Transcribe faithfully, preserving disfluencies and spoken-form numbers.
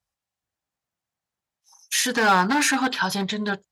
是的，那时候条件真的